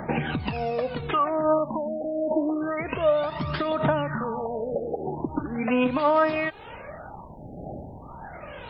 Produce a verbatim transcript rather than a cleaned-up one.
বিনিময়ে